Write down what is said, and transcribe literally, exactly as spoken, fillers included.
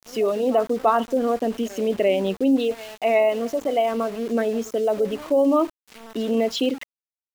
da cui partono tantissimi treni, quindi eh, non so se lei ha mai visto il lago di Como, in circa